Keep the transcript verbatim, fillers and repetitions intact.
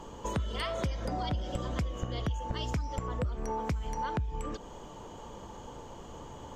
Ya, saya tunggu adik-adik angkatan sembilan S M A Islam Terpadu Al-Quran Palembang.